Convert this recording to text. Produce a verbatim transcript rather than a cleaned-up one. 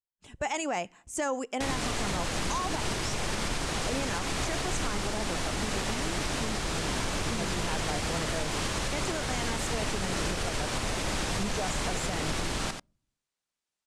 But anyway, so we, international terminal, all that, you know, trip was fine, whatever. But we were really because we had like one of those, get to Atlanta, switch, and then you just like a, you just ascend